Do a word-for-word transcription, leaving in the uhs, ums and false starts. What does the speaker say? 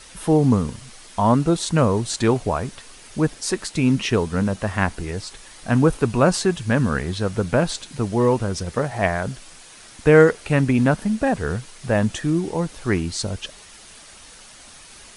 Full moon. On the snow still white, with sixteen children at the happiest, and with the blessed memories of the best the world has ever had, there can be nothing better than two or three such